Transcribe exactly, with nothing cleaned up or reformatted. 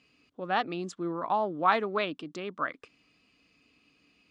Well, that means we were all wide awake at daybreak.